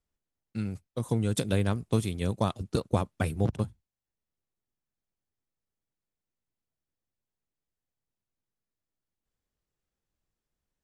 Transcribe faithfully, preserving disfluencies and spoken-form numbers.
Ừ, tôi không nhớ trận đấy lắm, tôi chỉ nhớ quả ấn tượng quả bảy một thôi.